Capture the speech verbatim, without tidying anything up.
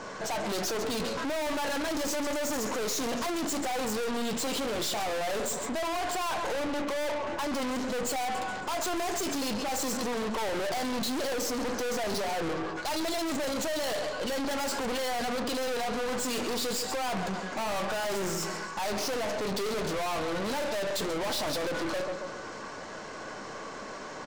chaplet of pig. No, Madam Manchester this is a question. Anita is when you're taking a shower, right? The water only go underneath the tap automatically passes through Nkolo and yes, kutoza njalo. Kamele ngizitshele lento abasikubuleka nabukile lapho ukuthi you should scrub. Oh guys, I feel I've been doing it wrong. Not that to wash njalo because